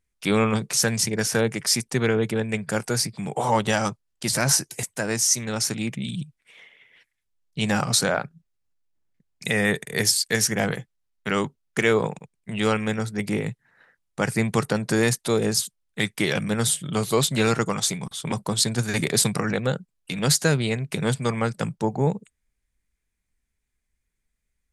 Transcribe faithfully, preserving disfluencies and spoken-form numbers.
que uno no, quizás ni siquiera sabe que existe, pero ve que venden cartas y como, oh, ya, quizás esta vez sí me va a salir y, y nada, o sea, eh, es, es grave. Pero creo yo al menos de que parte importante de esto es el que al menos los dos ya lo reconocimos. Somos conscientes de que es un problema, que no está bien, que no es normal tampoco.